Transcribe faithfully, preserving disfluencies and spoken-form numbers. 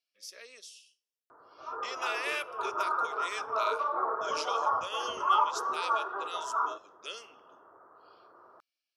Isso é isso. E na época da colheita, o Jordão não estava transbordando